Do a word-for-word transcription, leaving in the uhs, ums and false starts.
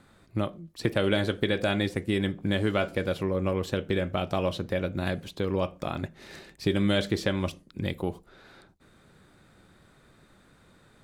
No sitä yleensä pidetään niistä kiinni, ne hyvät, ketä sulla on ollut siellä pidempään talossa, tiedät, että näin ei pysty luottaa, niin siinä on myöskin semmoista niinku